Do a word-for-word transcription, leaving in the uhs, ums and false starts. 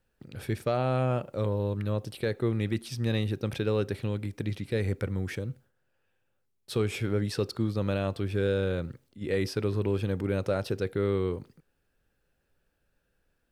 FIFA o, měla teďka jako největší změny, že tam přidali technologii, které říkají Hypermotion, což ve výsledku znamená to, že E A se rozhodl, že nebude natáčet jako